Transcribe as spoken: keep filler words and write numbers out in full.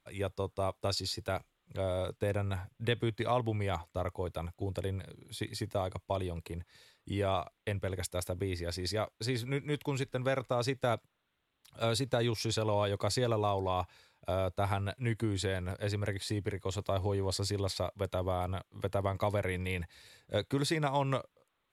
ja tota, tai siis sitä teidän debyyttialbumia tarkoitan, kuuntelin sitä aika paljonkin ja en pelkästään sitä biisiä siis. Ja siis nyt, nyt kun sitten vertaa sitä, sitä Jussi Seloa, joka siellä laulaa tähän nykyiseen esimerkiksi Siipirikossa tai Huojuvassa sillassa vetävään, vetävään kaveriin, niin kyllä siinä on